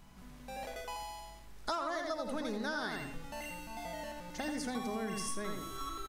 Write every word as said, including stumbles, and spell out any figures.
Alright, level twenty-nine! Transi is trying to learn to sing.